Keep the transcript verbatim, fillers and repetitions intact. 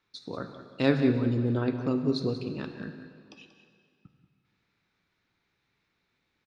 For everyone in the nightclub was looking at her.